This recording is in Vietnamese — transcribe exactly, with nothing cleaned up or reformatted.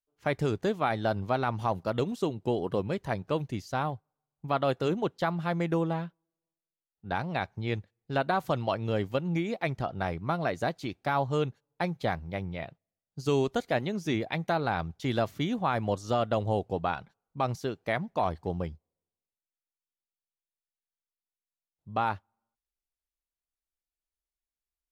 Phải thử tới vài lần và làm hỏng cả đống dụng cụ rồi mới thành công thì sao? Và đòi tới một trăm hai mươi đô la. Đáng ngạc nhiên là đa phần mọi người vẫn nghĩ anh thợ này mang lại giá trị cao hơn anh chàng nhanh nhẹn. Dù tất cả những gì anh ta làm chỉ là phí hoài một giờ đồng hồ của bạn bằng sự kém cỏi của mình. ba.